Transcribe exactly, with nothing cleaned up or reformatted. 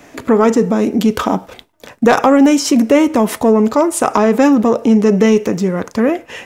provided by GitHub. The R N A-seq data of colon cancer are available in the data directory